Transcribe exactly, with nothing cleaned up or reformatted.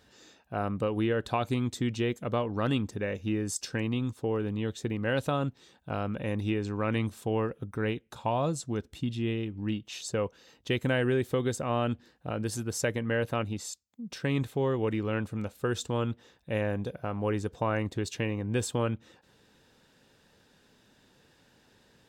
Um, but we are talking to Jake about running today. He is training for the New York City Marathon, um, and he is running for a great cause with P G A Reach. So Jake and I really focus on, uh, this is the second marathon he's trained for, what he learned from the first one, and um, what he's applying to his training in this one.